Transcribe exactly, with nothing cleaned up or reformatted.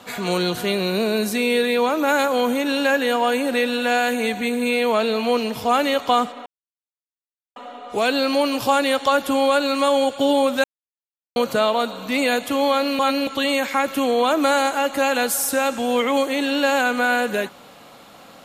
لحم الخنزير وما أهل لغير الله به والمنخنقة والمنخنقة والموقوذة المتردية والنطيحة وما أكل السبع إلا ما ذكر